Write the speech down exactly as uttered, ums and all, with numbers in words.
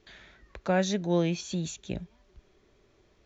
покажи голые сиськи